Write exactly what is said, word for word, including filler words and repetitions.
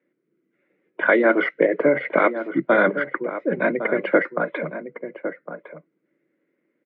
Drei Jahre später starb sie bei einem Sturz in eine Gletscherspalte.